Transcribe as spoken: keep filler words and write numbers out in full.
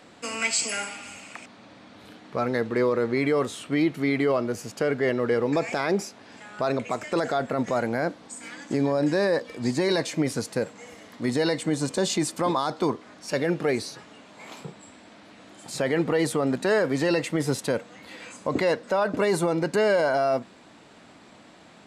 பாருங்கள், இப்படி ஒரு வீடியோ, ஒரு ஸ்வீட் வீடியோ. அந்த சிஸ்டருக்கு என்னுடைய ரொம்ப தேங்க்ஸ். பாருங்கள், பக்கத்தில் காட்டுறேன் பாருங்கள். இவங்க வந்து Vijayalakshmi sister. Vijayalakshmi sister, she's from Attur. Second prize second prize வந்துட்டு Vijayalakshmi sister. Okay, third prize வந்துட்டு